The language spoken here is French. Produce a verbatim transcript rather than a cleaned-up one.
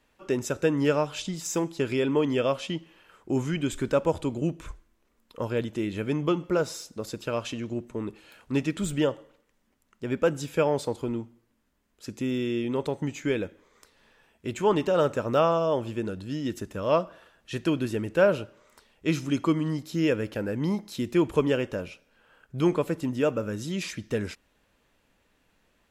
tu as une certaine hiérarchie sans qu'il y ait réellement une hiérarchie au vu de ce que tu apportes au groupe. En réalité, j'avais une bonne place dans cette hiérarchie du groupe. On, on était tous bien. Il n'y avait pas de différence entre nous. C'était une entente mutuelle. Et tu vois, on était à l'internat, on vivait notre vie, et cetera. J'étais au deuxième étage et je voulais communiquer avec un ami qui était au premier étage. Donc en fait, il me dit « Ah bah vas-y, je suis tel. »